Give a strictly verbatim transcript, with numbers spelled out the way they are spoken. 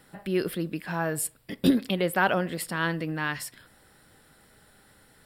beautifully, because it is that understanding that